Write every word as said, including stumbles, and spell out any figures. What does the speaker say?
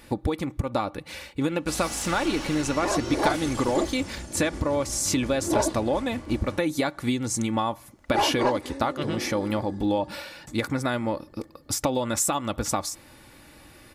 потім продати. І він написав сценарій, який називався Becoming Rocky. Це про Сільвестра Сталлоне і про те, як він знімав перший Рокі, так? Тому що у нього було, як ми знаємо, Сталлоне сам написав